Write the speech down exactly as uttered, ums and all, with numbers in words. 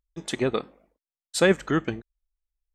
Together. Saved grouping.